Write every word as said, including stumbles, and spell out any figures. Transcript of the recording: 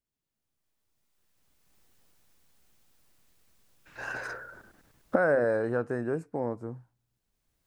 É, já tem dois pontos.